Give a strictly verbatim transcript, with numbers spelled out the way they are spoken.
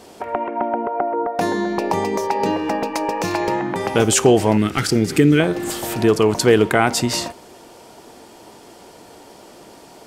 We hebben een school van achthonderd kinderen, verdeeld over twee locaties.